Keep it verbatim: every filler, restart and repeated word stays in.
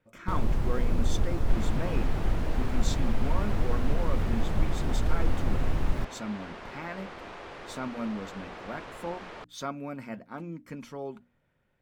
Count where a mistake was made. You can see one or more of these reasons tied to it. Someone panicked, someone was neglectful, someone had uncontrolled